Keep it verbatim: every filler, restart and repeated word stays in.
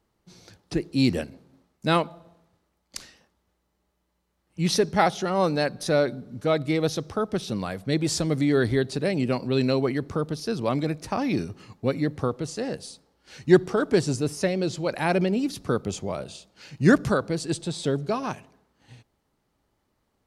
to Eden. Now, you said, Pastor Allen, that uh, God gave us a purpose in life. Maybe some of you are here today and you don't really know what your purpose is. Well, I'm going to tell you what your purpose is. Your purpose is the same as what Adam and Eve's purpose was. Your purpose is to serve God.